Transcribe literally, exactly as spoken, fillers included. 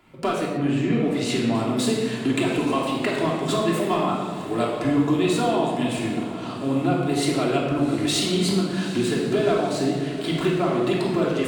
Pas cette mesure, officiellement annoncée, de cartographie quatre-vingts pour cent des fonds marins, pour la pure connaissance, bien sûr. On appréciera l'aplomb et le cynisme de cette belle avancée qui prépare le découpage des